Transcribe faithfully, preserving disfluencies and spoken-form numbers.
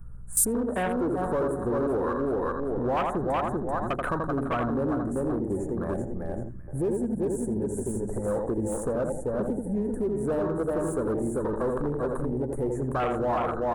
Soon after the close of the war, Washington, accompanied by many distinguished men, visited the scene of this tale, it is said, with a view to examine the facilities of opening a communication by water.